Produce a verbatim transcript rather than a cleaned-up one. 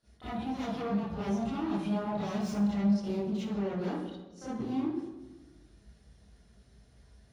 Don't you think it would be pleasanter if you and Dad sometimes gave each other a lift? Said the aunt.